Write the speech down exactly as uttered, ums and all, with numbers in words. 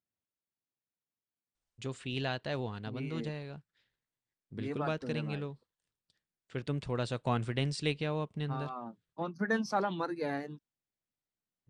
जो फील आता है वो आना बंद हो ये जाएगा। ये बिल्कुल बात बात तो है करेंगे भाई। लोग। फिर तुम थोड़ा सा कॉन्फिडेंस लेके आओ अपने अंदर। हाँ, कॉन्फिडेंस साला मर गया है।